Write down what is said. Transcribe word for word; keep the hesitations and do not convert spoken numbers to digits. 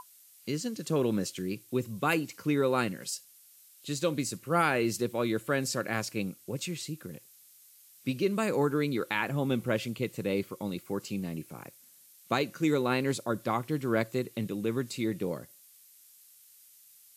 isn't a total mystery with Bite clear aligners. Just don't be surprised if all your friends start asking, what's your secret? Begin by ordering your at-home impression kit today for only fourteen ninety-five. Bite clear aligners are doctor-directed and delivered to your door.